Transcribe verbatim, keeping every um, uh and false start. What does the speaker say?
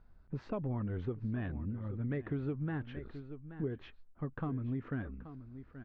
The suborners of men are the makers of matches, which are commonly friends.